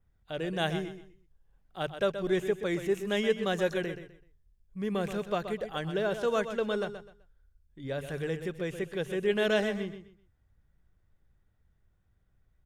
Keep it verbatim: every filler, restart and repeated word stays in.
अरे नाही, आत्ता पुरेसे पैसेच नाहीयेत माझ्याकडे. मी माझं पाकीट आणलंय असं वाटलं मला. या सगळ्याचे पैसे कसे देणार आहे मी?